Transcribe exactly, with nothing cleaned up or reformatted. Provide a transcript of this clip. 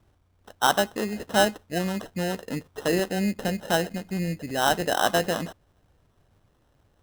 Arbeitslosigkeit, Wohnungsnot und teuereren kennzeichneten die Lage der Arbeiter